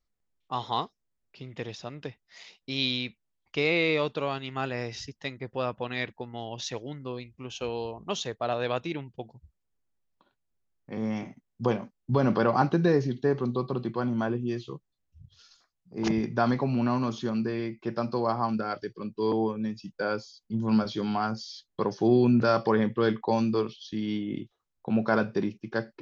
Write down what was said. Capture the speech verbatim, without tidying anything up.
Ajá, qué interesante. ¿Y qué otros animales existen que pueda poner como segundo, incluso, no sé, para debatir un poco? Eh, bueno, bueno, pero antes de decirte de pronto otro tipo de animales y eso, eh, dame como una noción de qué tanto vas a ahondar. De pronto necesitas información más profunda, por ejemplo, del cóndor, si como características